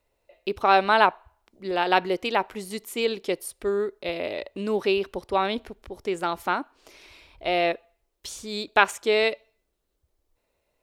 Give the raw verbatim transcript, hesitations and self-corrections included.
est probablement la, la, l'habileté la plus utile que tu peux euh, nourrir pour toi-même et pour, pour tes enfants. Euh, Puis parce que